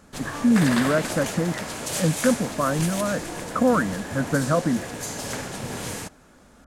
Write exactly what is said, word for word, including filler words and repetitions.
exceeding your expectations and simplifying your life. Corian has been helping